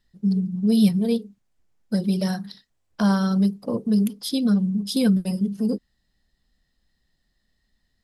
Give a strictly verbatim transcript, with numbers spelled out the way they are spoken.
ừ, nguy hiểm nữa đi, bởi vì là ờ, mình cũng- mình khi mà khi mà mình ví dụ